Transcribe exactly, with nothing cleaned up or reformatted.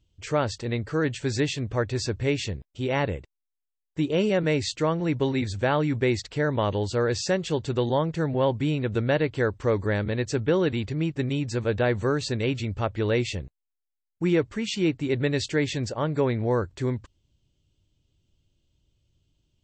trust and encourage physician participation, he added. The A M A strongly believes value-based care models are essential to the long-term well-being of the Medicare program and its ability to meet the needs of a diverse and aging population. We appreciate the administration's ongoing work to improve